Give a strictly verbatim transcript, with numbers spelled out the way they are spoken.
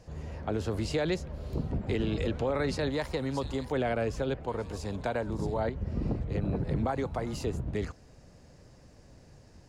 a los oficiales el, el poder realizar el viaje y al mismo tiempo el agradecerles por representar al Uruguay en, en varios países del